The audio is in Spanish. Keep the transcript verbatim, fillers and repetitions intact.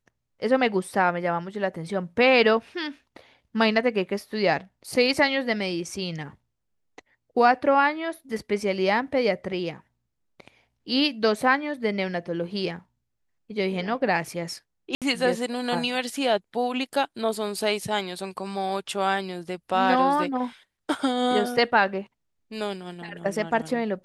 Eso me gustaba, me llamaba mucho la atención, pero hmm, imagínate que hay que estudiar seis años de medicina, cuatro años de especialidad en pediatría y dos años de neonatología. Y yo dije, no, gracias. Y si Yo estás en una estaba- universidad pública, no son seis años, son como ocho años de paros, No, de... no, Dios te pague. No, no, no, La no, verdad, ese no, no, parche me no. lo